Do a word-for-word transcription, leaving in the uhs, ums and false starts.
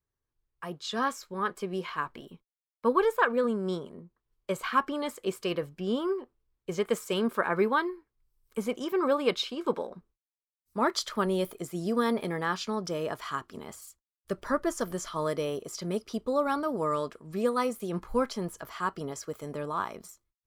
I just want to be happy. But what does that really mean? Is happiness a state of being? Is it the same for everyone? Is it even really achievable? March twentieth is the U N International Day of Happiness. The purpose of this holiday is to make people around the world realize the importance of happiness within their lives.